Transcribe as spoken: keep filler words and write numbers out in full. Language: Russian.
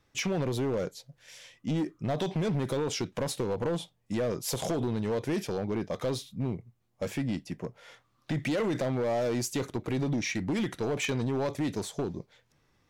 Почему он развивается? И на тот момент мне казалось, что это простой вопрос. Я со сходу на него ответил. Он говорит, оказывается, ну, офигеть, типа, ты первый там из тех, кто предыдущие были, кто вообще на него ответил сходу.